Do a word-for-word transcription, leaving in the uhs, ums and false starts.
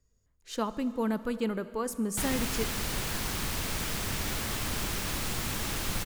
Shopping போனப்ப என்னோட purse miss ஆயிடுச்சு.